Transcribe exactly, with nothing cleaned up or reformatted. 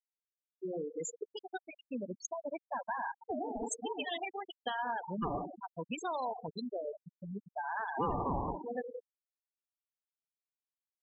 그 스피킹 선생님으로 시작을 했다가 스피킹을 해보니까 어. 다 거기서 거긴데 재밌다.